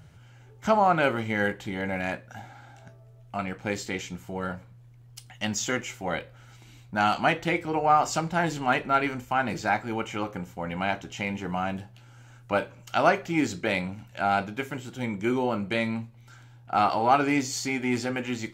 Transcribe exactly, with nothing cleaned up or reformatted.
come on over here to your internet on your PlayStation four and search for it. Now, it might take a little while. Sometimes you might not even find exactly what you're looking for, and you might have to change your mind. But I like to use Bing. Uh, the difference between Google and Bing, uh, a lot of these, see these images, you